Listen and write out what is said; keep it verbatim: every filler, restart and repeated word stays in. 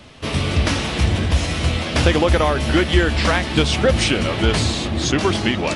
Take a look at our Goodyear track description of this super speedway.